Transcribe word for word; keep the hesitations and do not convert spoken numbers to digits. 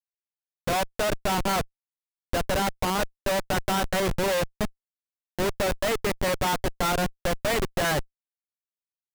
Doctor साहब जकरा पाँच सौ टका नहीं हुए वो तो नहीं के सेवा के कारण से मर जाए।